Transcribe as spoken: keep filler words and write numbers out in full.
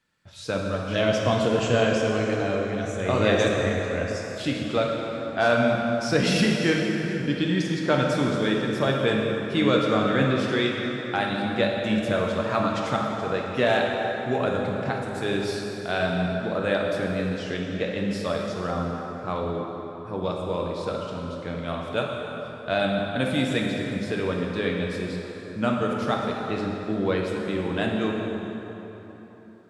Seven reps. They're a sponsor of the show, so we're gonna we're gonna say oh, yes to Chris. Cheeky plug. Um, so you can you can use these kind of tools where you can type in keywords around your industry, and you can get details like how much traffic do they get, what are the competitors, um, what are they up to in the industry, and you can get insights around how how worthwhile these search terms are going after. Um, and a few things to consider when you're doing this is number of traffic isn't always the be all and end all.